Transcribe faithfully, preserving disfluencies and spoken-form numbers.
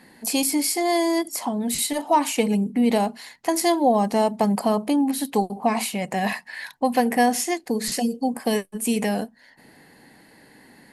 其实是从事化学领域的，但是我的本科并不是读化学的，我本科是读生物科技的。